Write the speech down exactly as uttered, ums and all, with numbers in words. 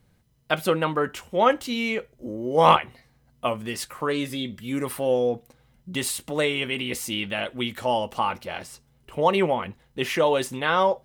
Episode number twenty-one of this crazy, beautiful display of idiocy that we call a podcast. twenty-one. The show is now